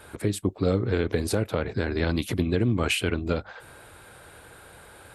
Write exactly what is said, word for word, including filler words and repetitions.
Facebook'la benzer tarihlerde, yani iki binlerin başlarında